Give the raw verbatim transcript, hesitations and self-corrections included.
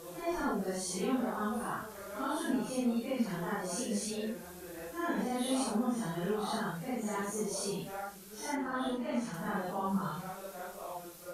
非常的实用的方法，帮助你建立更强大的信心，让你在追求梦想的路上更加自信，散发出更强大的光芒。